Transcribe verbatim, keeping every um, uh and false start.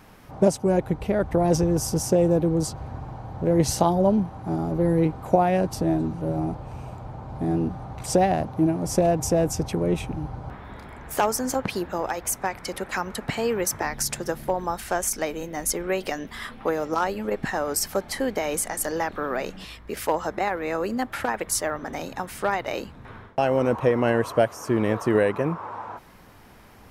Best way I could characterize it is to say that it was very solemn, uh, very quiet, and uh, and sad. You know, a sad, sad situation. Thousands of people are expected to come to pay respects to the former First Lady Nancy Reagan, who will lie in repose for two days at the library before her burial in a private ceremony on Friday. I want to pay my respects to Nancy Reagan.